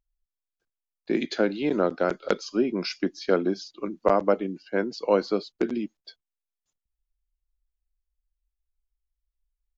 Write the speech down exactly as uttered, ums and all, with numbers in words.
Der Italiener galt als Regenspezialist und war bei den Fans äußerst beliebt.